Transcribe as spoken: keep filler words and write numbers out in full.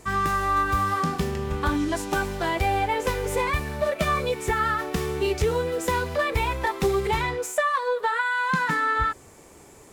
Ang las papareres ens hem d'organitzar i junts el planeta podrem salvar.